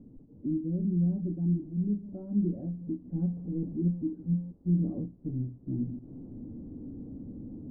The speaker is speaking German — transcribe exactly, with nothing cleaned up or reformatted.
Im selben Jahr begann die Bundesbahn, die ersten stark korrodierten Triebzüge auszumustern.